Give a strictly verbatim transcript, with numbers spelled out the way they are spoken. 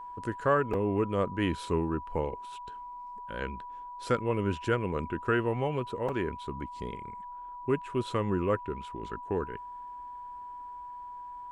But the cardinal would not be so repulsed, and sent one of his gentlemen to crave a moment's audience of the king, which with some reluctance was accorded.